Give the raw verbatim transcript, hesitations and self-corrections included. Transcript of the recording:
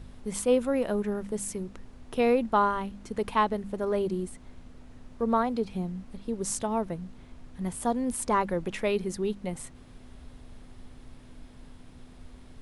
The savory odor of the soup, carried by to the cabin for the ladies, reminded him that he was starving, and a sudden stagger betrayed his weakness.